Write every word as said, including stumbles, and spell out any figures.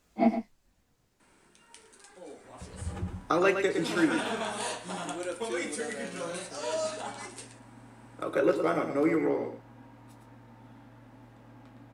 I like the intrigue. Okay, let's find out. Know your role.